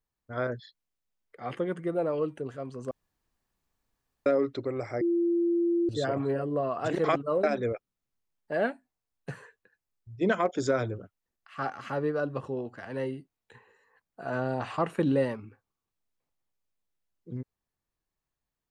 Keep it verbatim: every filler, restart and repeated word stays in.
عاش. اعتقد كده انا قلت الخمسه صح. انا قلت كل حاجه يا عم بصراحه. يلا اديني اخر حرف راوند. سهل بقى. ها. اديني حرف سهل بقى. ح- حبيب قلب اخوك عيني. آه حرف اللام.